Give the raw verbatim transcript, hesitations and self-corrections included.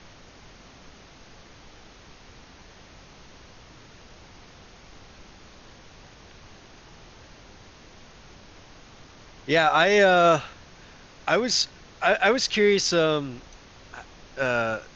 Yeah, I uh, I was I, I was curious. Um, uh,